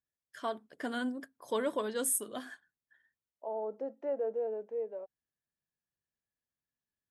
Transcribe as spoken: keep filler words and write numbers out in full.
考可能活着活着就死了。哦，对对的对的对的。